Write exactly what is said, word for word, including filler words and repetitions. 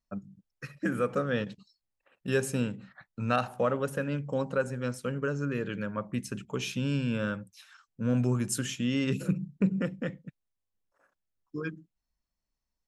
Exatamente. E assim, na fora você não encontra as invenções brasileiras, né? Uma pizza de coxinha, um hambúrguer de sushi.